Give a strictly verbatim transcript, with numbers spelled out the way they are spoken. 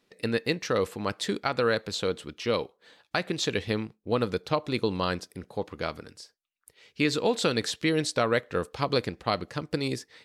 In the intro for my two other episodes with Joe, I consider him one of the top legal minds in corporate governance. He is also an experienced director of public and private companies